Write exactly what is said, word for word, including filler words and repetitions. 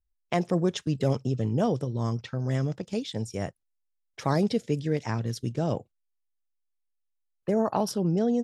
and for which we don't even know the long-term ramifications yet, trying to figure it out as we go. There are also millions